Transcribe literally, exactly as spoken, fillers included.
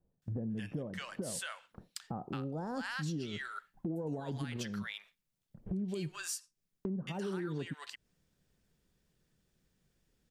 than the, than good. the good. So, so uh, uh, last, last year, year for Elijah, Elijah Green, Green, he was, he was entirely, entirely rookie.